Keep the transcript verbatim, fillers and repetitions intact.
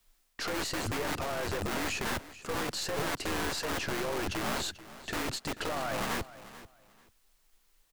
traces the empire's evolution from its seventeenth century origins to its decline.